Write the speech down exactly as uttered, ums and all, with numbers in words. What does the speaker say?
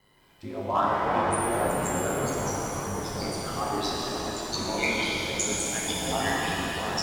Do you know why? Congress